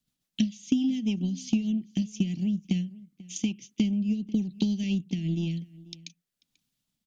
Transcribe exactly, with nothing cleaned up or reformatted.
Así la devoción hacia Rita se extendió por toda Italia.